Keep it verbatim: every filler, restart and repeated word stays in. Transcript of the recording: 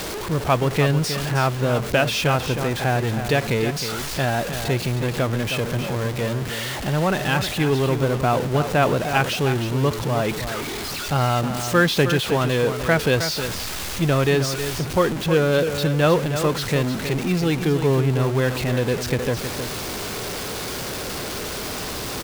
Republicans have the best shot that they've had in decades at taking the governorship in Oregon. And I want to ask you a little bit about what that would actually look like. Um, first, I just want to preface, you know, it is important to, to note, and folks can, can easily Google, you know, where candidates get their